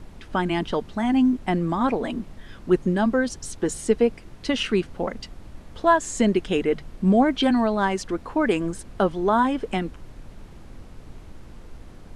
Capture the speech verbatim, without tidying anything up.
financial planning and modeling with numbers specific to Shreveport, plus syndicated, more generalized recordings of live and